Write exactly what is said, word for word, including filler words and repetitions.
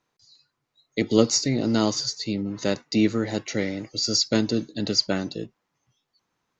A bloodstain analysis team that Dever had trained was suspended and disbanded.